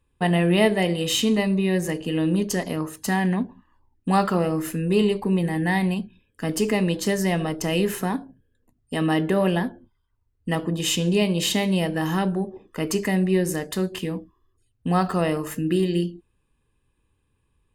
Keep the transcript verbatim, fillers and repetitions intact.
mwanariadha aliyeshinda mbio za kilomita elfu tano mwaka wa elfu mbili kumi na nane katika michezo ya mataifa ya madola na kujishindia nishani ya dhahabu katika mbio za Tokyo mwaka wa elfu mbili.